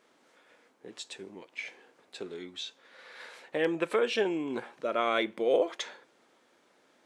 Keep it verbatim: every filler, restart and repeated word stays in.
It's too much to lose. Um, the version that I bought